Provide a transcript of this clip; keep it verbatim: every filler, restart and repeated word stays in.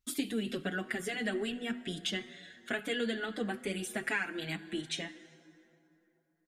sostituito per l'occasione da Winnie Appice, fratello del noto batterista Carmine Appice.